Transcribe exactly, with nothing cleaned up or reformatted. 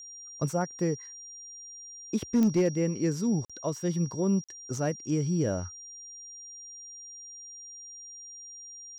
und sagte: »Ich bin der, den ihr sucht. Aus welchem Grund seid ihr hier?«